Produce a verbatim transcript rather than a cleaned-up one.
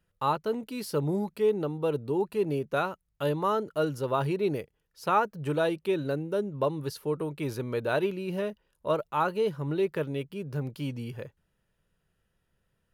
आतंकी समूह के नंबर दो के नेता अयमान अल ज़वाहिरी ने सात जुलाई के लंदन बम विस्फोटों की ज़िम्मेदारी ली है और आगे हमले करने की धमकी दी है।